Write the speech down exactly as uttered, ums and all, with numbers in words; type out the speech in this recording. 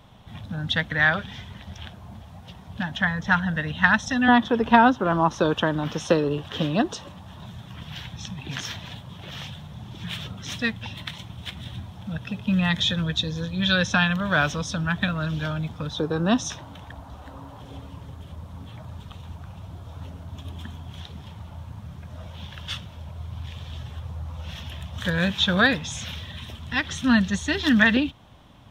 Let him check it out. Not trying to tell him that he has to interact with the cows, but I'm also trying not to say that he can't. So he's got a little stick, a little kicking action, which is usually a sign of arousal, so I'm not going to let him go any closer than this. Good choice. Excellent decision, buddy.